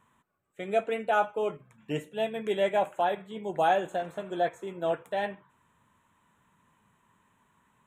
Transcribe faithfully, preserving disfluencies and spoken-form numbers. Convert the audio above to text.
Fingerprint आपको display में मिलेगा। Five G mobile Samsung Galaxy note ten